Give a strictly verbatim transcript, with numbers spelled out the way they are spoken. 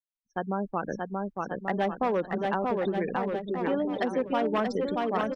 said my father, said my father, and I followed, and I followed, and I was feeling as if I wanted to cry.